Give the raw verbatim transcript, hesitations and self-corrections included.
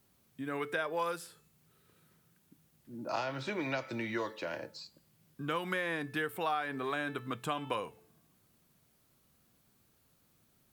You know what that was? I'm assuming not the New York Giants. No man dare fly in the land of Matumbo.